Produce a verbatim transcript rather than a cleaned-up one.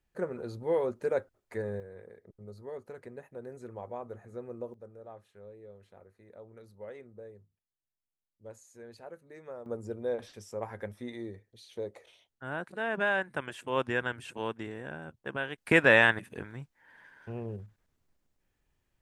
فكرة من اسبوع قلت لك آه، من اسبوع قلت لك ان احنا ننزل مع بعض الحزام الاخضر نلعب شوية ومش عارف ايه، او من اسبوعين باين. بس مش عارف ليه ما ما نزلناش الصراحة، كان في ايه مش فاكر. هتلاقي بقى انت مش فاضي انا مش فاضي، هي بتبقى غير كده يعني، فاهمني؟ مم.